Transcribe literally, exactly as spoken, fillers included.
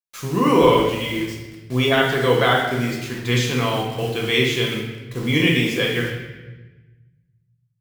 true O Gs, we have to go back to these traditional cultivation communities that you're